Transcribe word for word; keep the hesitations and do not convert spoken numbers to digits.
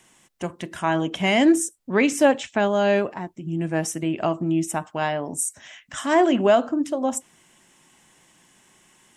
Doctor Kylie Cairns, Research Fellow at the University of New South Wales. Kylie, welcome to Lost.